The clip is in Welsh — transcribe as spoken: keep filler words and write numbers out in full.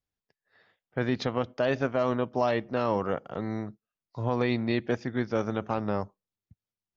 Roedd eu trafodaeth o fewn y blaid nawr yng ngholeuni beth ddigwyddodd yn y panel.